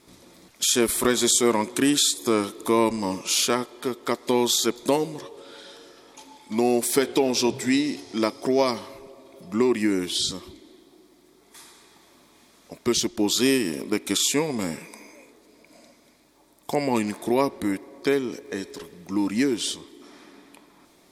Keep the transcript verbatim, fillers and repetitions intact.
Chers frères et sœurs en Christ, comme chaque quatorze septembre, nous fêtons aujourd'hui la croix glorieuse. On peut se poser des questions, mais comment une croix peut-elle être glorieuse?